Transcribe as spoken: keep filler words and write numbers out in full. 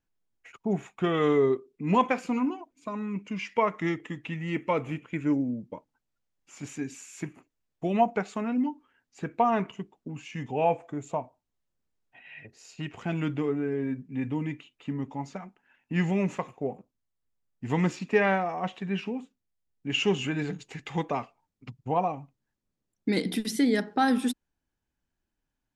Je trouve que moi, personnellement, ça ne me touche pas que, que- qu'il n'y ait pas de vie privée ou pas. C'est, c'est, c'est- pour moi, personnellement, c'est pas un truc aussi grave que ça. S'ils prennent le do- les, les données qui, qui me concernent, ils vont faire quoi? Ils vont m'inciter à acheter des choses. Les choses, je vais les acheter trop tard. Donc voilà. Mais tu sais, il n'y a pas juste